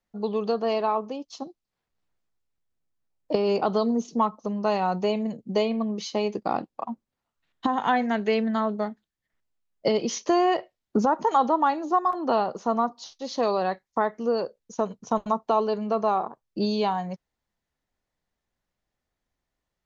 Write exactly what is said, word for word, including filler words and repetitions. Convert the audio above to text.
Bulur'da da yer aldığı için e, adamın ismi aklımda ya. Damon, Damon bir şeydi galiba. Ha, aynen Damon Albarn. E, işte zaten adam aynı zamanda sanatçı şey olarak farklı san- sanat dallarında da iyi yani.